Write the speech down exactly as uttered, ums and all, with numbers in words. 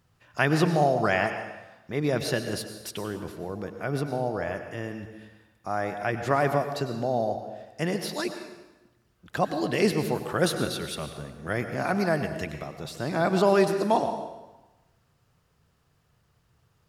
I was a mall rat. Maybe I've said this story before, but I was a mall rat, and I, I drive up to the mall, and it's like a couple of days before Christmas or something, right? I mean, I didn't think about this thing. I was always at the mall.